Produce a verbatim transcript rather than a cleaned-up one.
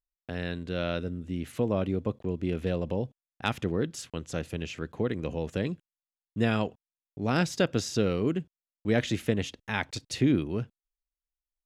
and uh, then the full audiobook will be available afterwards once I finish recording the whole thing. Now, last episode, we actually finished Act two,